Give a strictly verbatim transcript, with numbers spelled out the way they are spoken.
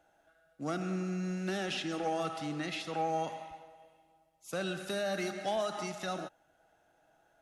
وَالنَّاشِرَاتِ نَشْرًا فَالْفَارِقَاتِ فَرْقًا